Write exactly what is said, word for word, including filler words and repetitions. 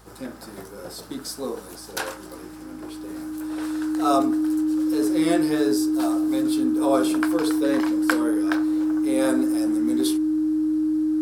attempt to uh, speak slowly so everybody can understand. Um, as Ann has uh, mentioned, oh, I should first thank, I'm sorry, uh, Ann and the ministry